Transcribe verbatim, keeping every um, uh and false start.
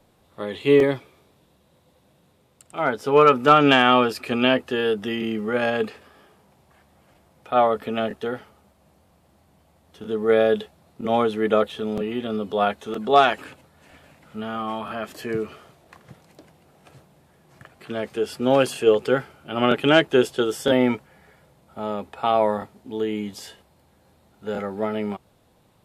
right here. Alright, so what I've done now is connected the red power connector to the red noise reduction lead and the black to the black. Now I have to connect this noise filter, and I'm going to connect this to the same uh, power leads that are running my